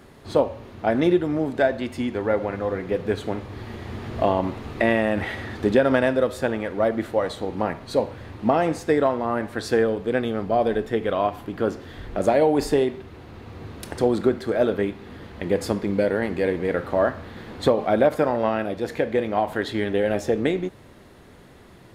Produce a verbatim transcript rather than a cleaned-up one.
So I needed to move that G T, the red one, in order to get this one. Um, and the gentleman ended up selling it right before I sold mine. So mine stayed online for sale, didn't even bother to take it off, because as I always say, it's always good to elevate and get something better and get a better car. So I left it online. I just kept getting offers here and there, and I said maybe